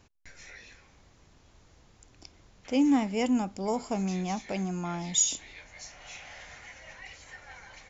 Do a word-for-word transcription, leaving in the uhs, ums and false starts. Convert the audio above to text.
ты наверно плохо меня понимаешь